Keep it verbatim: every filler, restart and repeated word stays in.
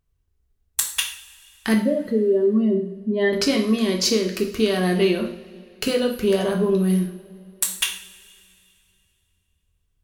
Adek i wi angwen nyatin mia acel ki pyeraryo kelo pyerabungwen.